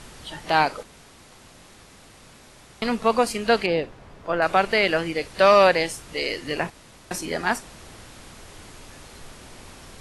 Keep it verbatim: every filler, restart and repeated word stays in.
ya está. Un poco siento que por la parte de los directores, de, de las y demás,